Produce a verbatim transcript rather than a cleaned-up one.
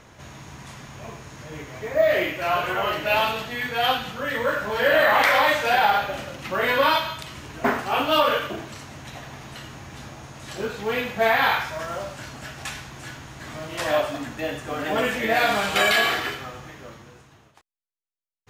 Okay, one thousand one, one thousand two, one thousand three, we're clear. I like that. Bring them up. Unload it. This wing pass. Yeah, some dents going in. What did you have on Dennis?